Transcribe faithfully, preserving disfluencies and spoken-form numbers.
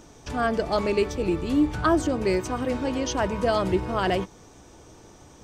چند عامل کلیدی از جمله تحریم‌های شدید آمریکا علیه